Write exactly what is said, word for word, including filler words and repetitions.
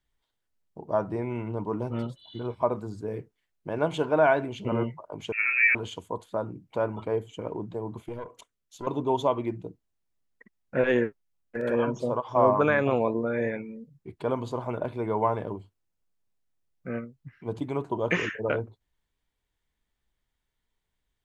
وبعدين بقول لها انت مم. بتستحملي الحر ده ازاي؟ مع انها مشغله عادي، مشغله مم. مشغله الشفاط بتاع بتاع المكيف شغال قدام وجه فيها، بس برضه الجو صعب جدا. ايوه الكلام ايوه صح، بصراحه عن ربنا يعينهم الاكل والله يعني. الكلام بصراحه عن الاكل جوعني قوي. مم. ما تيجي نطلب اكل، ولا إيه رايك؟